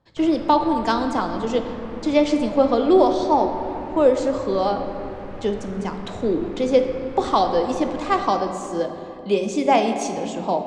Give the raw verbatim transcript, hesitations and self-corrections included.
就是你包括你刚刚讲的，就是这件事情会和落后，或者是和就怎么讲土这些不好的一些不太好的词联系在一起的时候，